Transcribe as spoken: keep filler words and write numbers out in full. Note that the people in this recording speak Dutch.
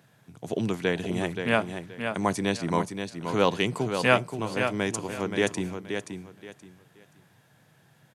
Of om de verdediging heen. Ja. Ja. En Martinez die, ja. Martinez die geweldig inkomt. Geweldig ja. inkomt. Vanaf ja. een meter of dertien.